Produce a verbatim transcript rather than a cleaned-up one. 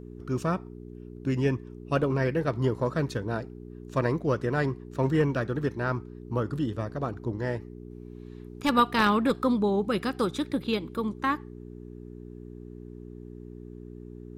tư pháp. Tuy nhiên, hoạt động này đang gặp nhiều khó khăn trở ngại. Phản ánh của Tiến Anh, phóng viên Đài Tiếng nói Việt Nam, mời quý vị và các bạn cùng nghe. Theo báo cáo được công bố bởi các tổ chức thực hiện công tác